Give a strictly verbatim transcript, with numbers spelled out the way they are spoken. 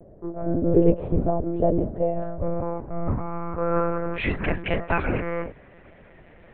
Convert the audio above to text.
de l'écrivain planétaire jusqu'à ce qu'elle parle.